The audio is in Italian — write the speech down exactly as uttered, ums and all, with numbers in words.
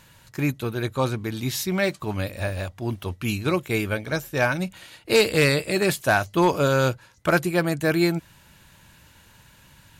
scritto delle cose bellissime come eh, appunto Pigro, che è Ivan Graziani, e, eh, ed è stato eh, praticamente rientrato